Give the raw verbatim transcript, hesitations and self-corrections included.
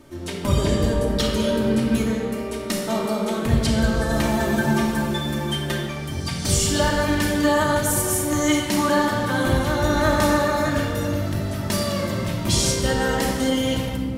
Düşlerimde sizni ko'raman, ishtalardi